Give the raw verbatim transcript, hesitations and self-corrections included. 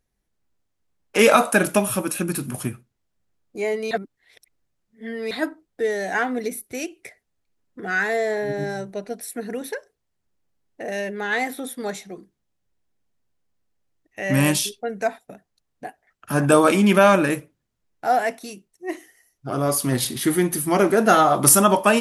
ايه اكتر طبخة بتحبي تطبخيها؟ يعني بحب اعمل ستيك مع بطاطس مهروسة، آه، معاه صوص مشروم. آه، ماشي. بيكون تحفة. لا. هتدوقيني بقى ولا ايه؟ اه اكيد. خلاص ماشي، شوفي انت في مرة بجد ه- بس انا بقيم